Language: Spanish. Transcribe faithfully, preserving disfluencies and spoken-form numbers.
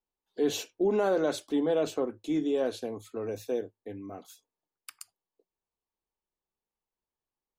Es una de las primeras orquídeas en florecer en marzo.